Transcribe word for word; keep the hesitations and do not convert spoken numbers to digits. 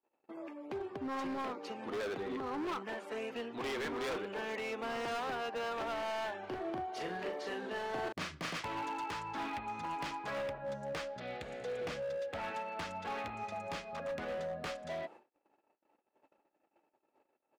முடியாது, முடியவே முடியாது.